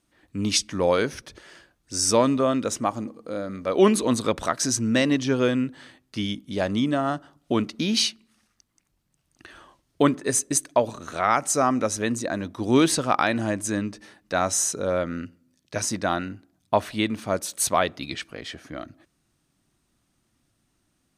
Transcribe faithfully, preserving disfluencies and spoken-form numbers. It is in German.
nicht läuft, sondern das machen ähm, bei uns unsere Praxismanagerin, die Janina und ich. Und es ist auch ratsam, dass wenn Sie eine größere Einheit sind, dass, ähm, dass Sie dann auf jeden Fall zu zweit die Gespräche führen.